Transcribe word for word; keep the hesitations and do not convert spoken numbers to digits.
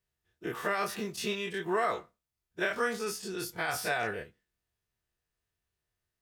The crowds continue to grow. That brings us to this past Saturday.